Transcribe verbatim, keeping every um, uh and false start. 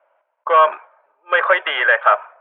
ก็ไม่ค่อยดีเลยครับ